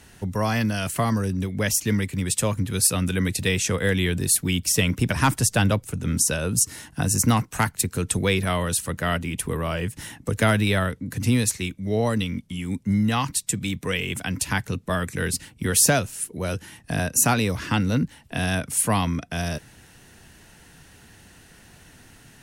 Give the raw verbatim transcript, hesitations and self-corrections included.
O'Brien, a farmer in West Limerick, and he was talking to us on the Limerick Today show earlier this week, saying people have to stand up for themselves, as it's not practical to wait hours for Gardaí to arrive. But Gardaí are continuously warning you not to be brave and tackle burglars yourself. Well, uh, Sally O'Hanlon uh, from... Uh,